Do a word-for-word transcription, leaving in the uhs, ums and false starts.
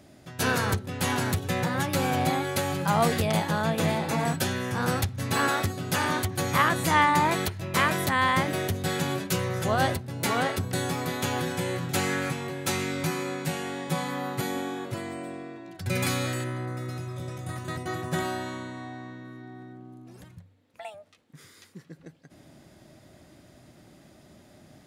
Uh, uh, oh yeah, oh yeah, oh yeah, uh, uh, uh, uh, outside, outside. What, what? Bling.